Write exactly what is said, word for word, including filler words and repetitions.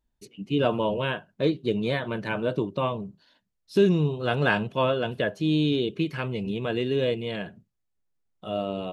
สิ่งที่เรามองว่าเอ้ยอย่างเงี้ยมันทำแล้วถูกต้องซึ่งหลังๆพอหลังจากที่พี่ทำอย่างนี้มาเรื่อยๆเนี่ยเอ่อ